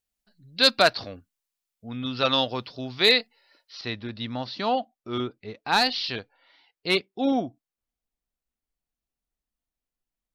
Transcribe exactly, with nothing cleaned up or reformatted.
deux patrons, où nous allons retrouver ces deux dimensions, E et H, et où